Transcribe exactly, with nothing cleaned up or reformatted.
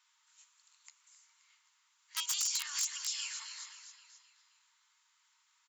Найди сериал с Нагиевым.